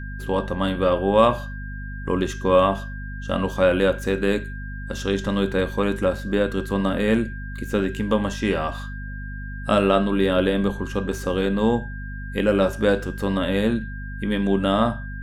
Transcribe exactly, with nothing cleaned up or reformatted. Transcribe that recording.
צורת המים והרוח, לא לשכוח שאנו חיילי הצדק, אשר יש לנו את היכולת להשביע את רצון האל כצדיקים במשיח. אל לנו להיעלם בחולשות בשרנו, אלא להשביע את רצון האל עם אמונה